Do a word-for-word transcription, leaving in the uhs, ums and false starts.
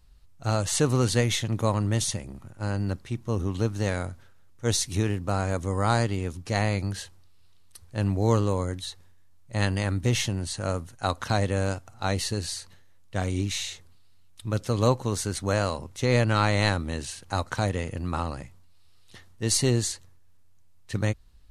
uh, civilization gone missing, and the people who live there persecuted by a variety of gangs and warlords and ambitions of Al-Qaeda, ISIS, Daesh, but the locals as well. J N I M is Al-Qaeda in Mali. This is to make